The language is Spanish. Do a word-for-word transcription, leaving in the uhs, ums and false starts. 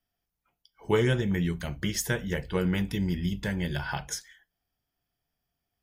Juega de mediocampista y actualmente milita en el Ajax.